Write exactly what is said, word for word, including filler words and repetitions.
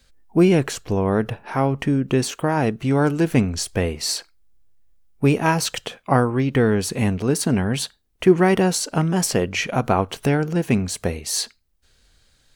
we explored how to describe your living space. We asked our readers and listeners to write us a message about their living space.